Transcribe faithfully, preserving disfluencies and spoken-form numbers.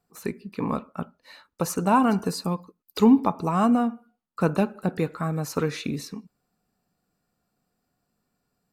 sakykime, ar, ar pasidarant tiesiog trumpą planą, kada apie ką mes rašysim.